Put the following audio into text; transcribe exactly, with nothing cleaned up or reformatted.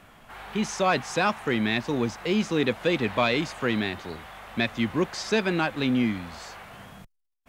His side South Fremantle was easily defeated by East Fremantle. Matthew Brooks, Seven Nightly News.